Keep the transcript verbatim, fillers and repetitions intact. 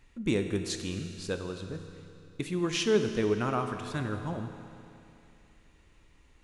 "It would be a good scheme," said Elizabeth, "if you were sure that they would not offer to send her home."